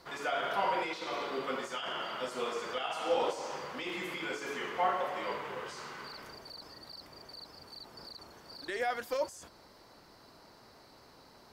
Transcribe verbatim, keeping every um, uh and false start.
is that the combination of the open design as well as the glass walls make you feel as if you're part of the outdoors. There you have it, folks.